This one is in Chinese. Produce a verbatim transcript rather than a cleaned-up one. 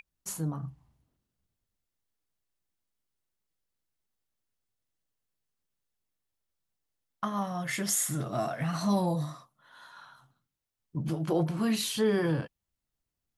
词吗？啊，是死了，然后不不，我不会是。